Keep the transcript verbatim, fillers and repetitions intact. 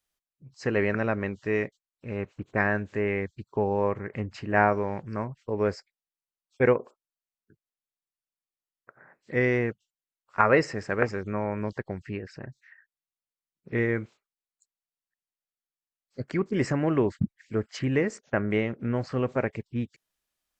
se le viene a la mente eh, picante, picor, enchilado, ¿no? Todo eso. Pero eh, a veces, a veces, no, no te confíes, ¿eh? Eh, Aquí utilizamos los, los chiles también, no solo para que pique,